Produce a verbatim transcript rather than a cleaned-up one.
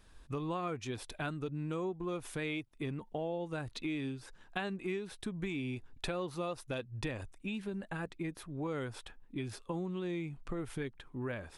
the largest and the nobler faith in all that is and is to be, tells us that death, even at its worst, is only perfect rest.